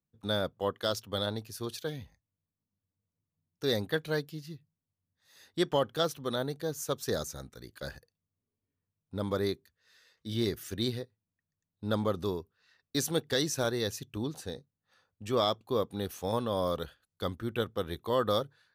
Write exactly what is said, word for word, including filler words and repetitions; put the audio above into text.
اپنا پوڈکاسٹ بنانے کی سوچ رہے ہیں تو اینکر ٹرائی کیجیے۔ یہ پوڈکاسٹ بنانے کا سب سے آسان طریقہ ہے۔ نمبر ایک، یہ فری ہے۔ نمبر دو، اس میں کئی سارے ایسے ٹولز ہیں جو آپ کو اپنے فون اور کمپیوٹر پر ریکارڈ اور